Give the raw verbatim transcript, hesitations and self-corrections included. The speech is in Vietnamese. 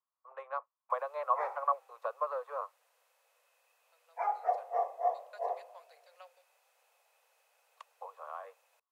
Đinh Năm, mày đã nghe nói về Thăng Long Từ Trấn bao giờ chưa? Thăng Long Từ Trấn? Không, ta chỉ biết Hoàng Thành Thăng Long thôi. Ôi trời ơi,